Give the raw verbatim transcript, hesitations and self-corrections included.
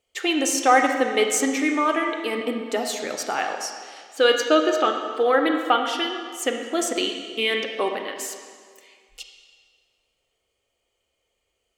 between the start of the mid-century modern and industrial styles. So it's focused on form and function, simplicity, and openness.